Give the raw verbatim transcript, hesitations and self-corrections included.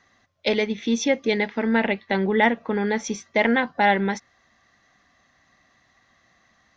El edificio tiene forma rectangular con una cisterna para almacenar.